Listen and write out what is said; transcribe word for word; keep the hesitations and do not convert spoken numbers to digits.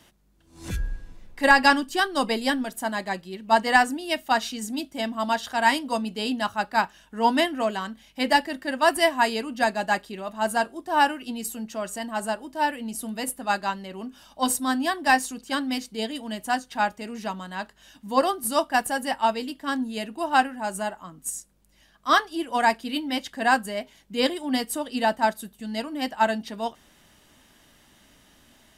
Քրագանության Նոբելյան մրցանակագիր, բادرազմի եւ ֆաշիզմի թեմ համաշխարհային կոմիտեի նախագահ Ռոմեն Ռոլան հետաքրքրված է հայերու ճակատագիրով հազար ութ հարյուր իննսունչորսեն հազար ութ հարյուր իննսունվեց թվականներուն Օսմանյան գայսրության մեջ դեղի ունեցած չարթերու ժամանակ, որոնց զոհկացած է ավելի քան երկու հարյուր հազար անձ։ Ան իր օրակիրին մեջ գրած է դեղի ունեցող իրադարձություններուն հետ առնչվող